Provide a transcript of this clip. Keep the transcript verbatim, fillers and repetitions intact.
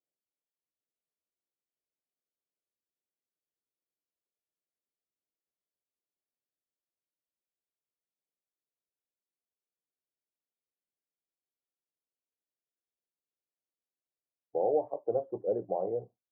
فهو حط نفسه في قالب معين،